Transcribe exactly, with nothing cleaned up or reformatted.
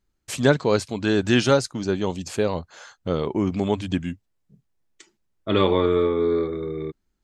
Au final, correspondait déjà à ce que vous aviez envie de faire euh, au moment du début? Alors, euh,